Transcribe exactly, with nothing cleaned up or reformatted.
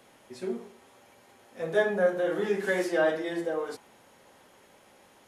He's who? And then the, the really crazy ideas that was